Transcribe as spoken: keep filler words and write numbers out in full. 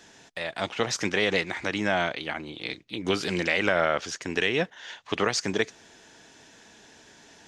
آه، انا كنت بروح اسكندريه لان احنا لينا يعني جزء من العيله في اسكندريه. كنت بروح اسكندريه